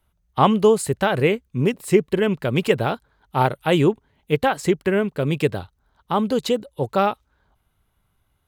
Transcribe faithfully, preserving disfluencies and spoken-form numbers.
ᱟᱢ ᱫᱚ ᱥᱮᱛᱟᱜ ᱨᱮ ᱢᱤᱫ ᱥᱤᱯᱷᱴ ᱨᱮᱢ ᱠᱟᱹᱢᱤ ᱠᱮᱫᱟ ᱟᱨ ᱟᱹᱭᱩᱵ ᱮᱴᱟᱜ ᱥᱤᱯᱷᱴ ᱨᱮᱢ ᱠᱟᱹᱢᱤ ᱠᱮᱫᱟ ᱾ ᱟᱢ ᱫᱚ ᱪᱮᱫ ᱚᱠᱟ